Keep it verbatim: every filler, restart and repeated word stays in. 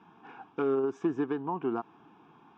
euh, ces événements de la